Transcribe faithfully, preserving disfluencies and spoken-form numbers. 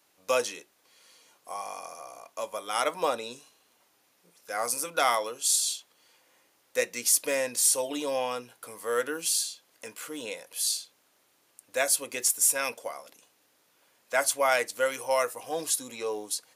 budget uh, of a lot of money, thousands of dollars, that they spend solely on converters and preamps. That's what gets the sound quality. That's why it's very hard for home studios